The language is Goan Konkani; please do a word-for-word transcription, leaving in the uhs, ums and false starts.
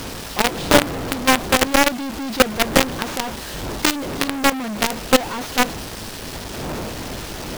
ऑप्शन किंवा पर्याय दिवपी जे बटन आसात तीन चिन्ह म्हणटात ते आसतात